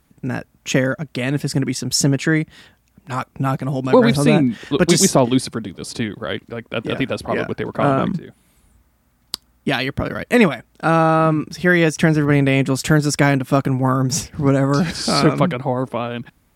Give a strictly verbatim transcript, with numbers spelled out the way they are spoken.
in that chair again if there's going to be some symmetry. I'm not not going to hold my well, breath we've on seen, that. But we, just, we saw Lucifer do this too, right? Like that, yeah, I think that's probably yeah. what they were calling um, back to. Yeah, you're probably right. Anyway, um, so here he is, turns everybody into angels, turns this guy into fucking worms or whatever. so um, fucking horrifying.